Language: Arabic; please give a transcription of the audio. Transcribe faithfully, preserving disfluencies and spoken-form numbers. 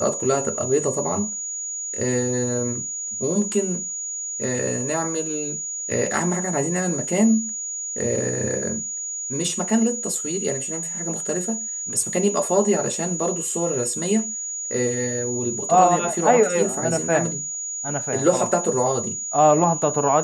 الطبقات كلها تبقى بيضة طبعا. آم، وممكن آه، نعمل آه، أهم حاجة احنا عايزين نعمل مكان، آه، مش مكان للتصوير يعني، مش هنعمل فيه حاجة مختلفة، بس مكان يبقى فاضي علشان برضو الصور الرسمية. آه، والمؤتمر ده اه، هيبقى فيه رعاة ايوه كتير، ايوه، انا فعايزين فاهم. نعمل انا فاهم اللوحة خلاص. بتاعت الرعاة دي. اه، اللوحه بتاعت الرعاة